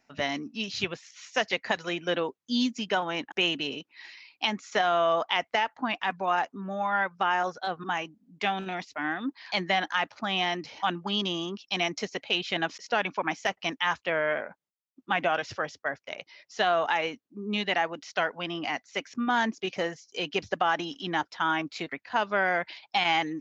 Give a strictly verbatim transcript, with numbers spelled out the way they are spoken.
And she was such a cuddly little easygoing baby. And so at that point, I bought more vials of my donor sperm. And then I planned on weaning in anticipation of starting for my second after my daughter's first birthday. So I knew that I would start weaning at six months because it gives the body enough time to recover and